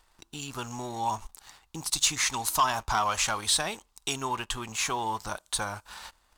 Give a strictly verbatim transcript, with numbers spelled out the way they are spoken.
even more institutional firepower, shall we say, in order to ensure that uh,